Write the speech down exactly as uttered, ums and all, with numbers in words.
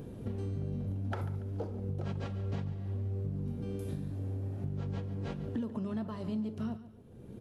ලොකු නෝනා බය වෙන්න එපා.